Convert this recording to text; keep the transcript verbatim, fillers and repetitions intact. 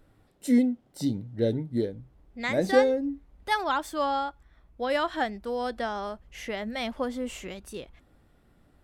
军警人员，男 生, 男生。但我要说，我有很多的学妹或是学姐，